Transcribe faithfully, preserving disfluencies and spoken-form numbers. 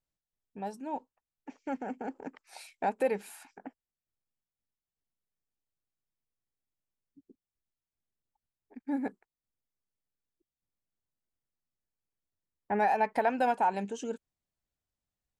مزنوق. اعترف. انا انا الكلام ده ما اتعلمتوش غير